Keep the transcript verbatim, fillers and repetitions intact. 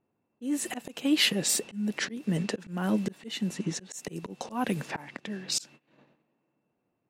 He is efficacious in the treatment of mild deficiencies of stable clotting factors.